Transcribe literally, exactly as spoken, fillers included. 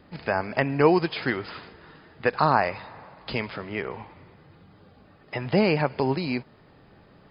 them and know the truth that I came from you. And they have believed